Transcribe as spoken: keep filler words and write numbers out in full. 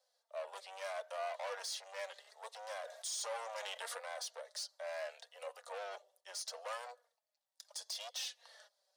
uh, looking at uh, artist humanity, looking at so many different aspects. And, you know, the goal is to learn, to teach,